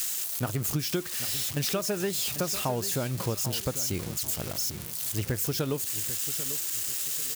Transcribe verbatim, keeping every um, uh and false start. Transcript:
Nach dem Frühstück entschloss er sich, das Haus für einen kurzen Spaziergang zu verlassen. Sich bei frischer Luft